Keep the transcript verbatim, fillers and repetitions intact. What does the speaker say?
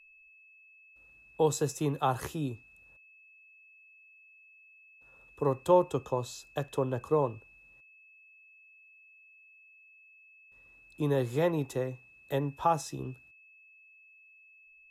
Os estin archi prototokos ekton nekron. Είναι γέννηται εν πάσιν